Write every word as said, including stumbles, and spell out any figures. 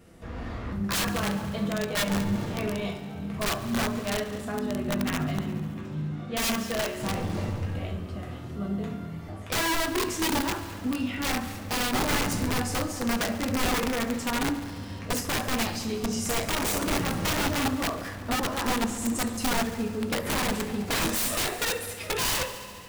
I've like enjoyed it, hearing it put all together. It sounds really good now, and yeah, I'm so excited to get into London. Uh, weeks in that, we have uh, more acts rehearsals, so we get a big idea every time. It's quite funny actually, because you say, oh, so we're going to have one down rock, and what that means is instead of two hundred people, you get four hundred people.